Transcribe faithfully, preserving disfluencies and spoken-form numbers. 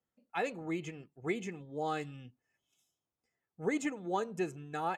I think region region one region one does not